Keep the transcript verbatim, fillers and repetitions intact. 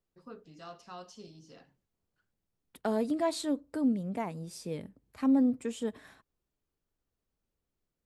会比较挑剔一些。呃，应该是更敏感一些。他们就是